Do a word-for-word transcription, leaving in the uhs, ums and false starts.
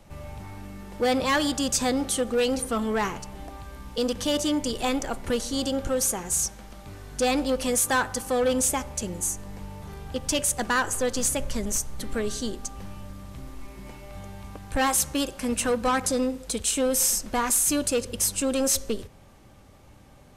When L E D turns to green from red, indicating the end of preheating process, then you can start the following settings. It takes about thirty seconds to preheat. Press speed control button to choose best suited extruding speed.